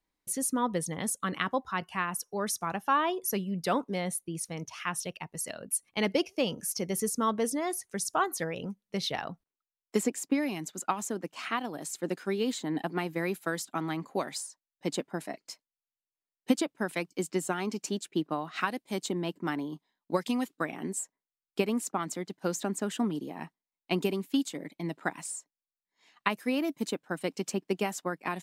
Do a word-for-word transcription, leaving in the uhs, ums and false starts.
This is Small Business on Apple Podcasts or Spotify, so you don't miss these fantastic episodes. And a big thanks to This is Small Business for sponsoring the show. This experience was also the catalyst for the creation of my very first online course, Pitch It Perfect. Pitch It Perfect is designed to teach people how to pitch and make money working with brands, getting sponsored to post on social media, and getting featured in the press. I created Pitch It Perfect to take the guesswork out of